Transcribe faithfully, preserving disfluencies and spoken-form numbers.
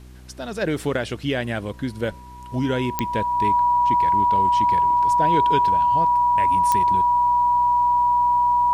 Aztán az erőforrások hiányával küzdve újraépítették, sikerült, ahogy sikerült. Aztán jött ötvenhat, megint szétlőtt.